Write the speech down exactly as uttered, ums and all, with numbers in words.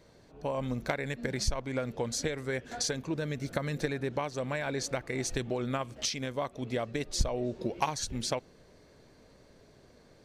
Mâncare neperisabilă în conserve, să includă medicamentele de bază, mai ales dacă este bolnav cineva cu diabet sau cu astm sau